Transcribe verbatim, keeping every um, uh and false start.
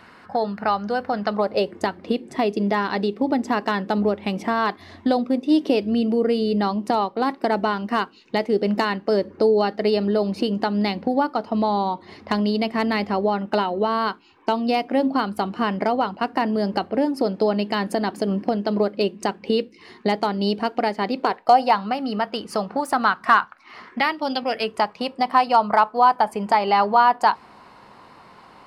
คมพร้อมด้วยพลตำรวจเอกจักรทิพย์ชัยจินดาอดีตผู้บัญชาการตำรวจแห่งชาติลงพื้นที่เขตมีนบุรีหนองจอกลาดกระบังค่ะและถือเป็นการเปิดตัวเตรียมลงชิงตำแหน่งผู้ว่ากทม.ทั้งนี้นะคะนายถาวรกล่าวว่าต้องแยกเรื่องความสัมพันธ์ระหว่างพรรคการเมืองกับเรื่องส่วนตัวในการสนับสนุนพลตำรวจเอกจักรทิพย์และตอนนี้พรรคประชาธิปัตย์ก็ยังไม่มีมติส่งผู้สมัครค่ะด้านพลตำรวจเอกจักรทิพย์นะคะยอมรับว่าตัดสินใจแล้วว่าจะ